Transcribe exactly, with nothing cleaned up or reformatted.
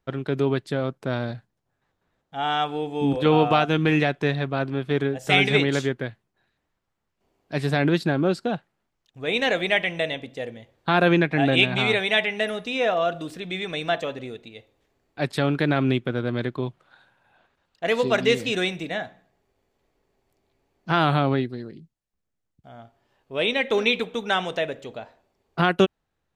और उनका दो बच्चा होता है। हाँ वो वो जो वो बाद में मिल जाते हैं, बाद में फिर थोड़ा सैंडविच। झमेला भी होता है। अच्छा, सैंडविच नाम है उसका। वही ना, रवीना टंडन है पिक्चर में। हाँ, रवीना अ, टंडन है, एक बीवी हाँ। रवीना टंडन होती है और दूसरी बीवी महिमा चौधरी होती है। अच्छा, उनका नाम नहीं पता था मेरे को। अरे वो परदेश की चलिए। हीरोइन थी ना। हाँ हाँ, वही वही वही। हाँ, वही ना, टोनी टुक टुक नाम होता है बच्चों का। हाँ,